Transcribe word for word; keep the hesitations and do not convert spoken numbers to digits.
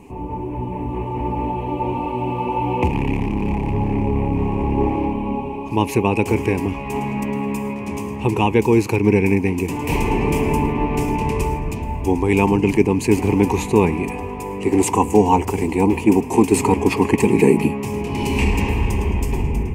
हम आपसे वादा करते हैं माँ, हम काव्या को इस घर में रहने नहीं देंगे। वो महिला मंडल के दम से इस घर में घुस तो आई है, लेकिन उसका वो हाल करेंगे हम कि वो खुद इस घर को छोड़ के चली जाएगी।